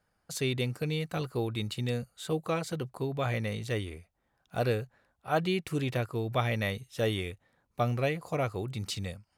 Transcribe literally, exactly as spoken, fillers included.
लासै देंखोनि तालखौ दिन्थिनो चौका सोदोबखौ बाहायनाय जायो आरो आदि-धुरिथाखौ बाहायनाय जायो बांद्राय खराखौ दिन्थिनो।